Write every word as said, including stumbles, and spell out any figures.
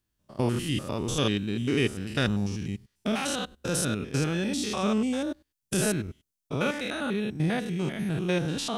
أولي أوصل للتنوجي هذا تسأل إذا ما نمشي أرميا تسأل ولكن نهاية اليوم إحنا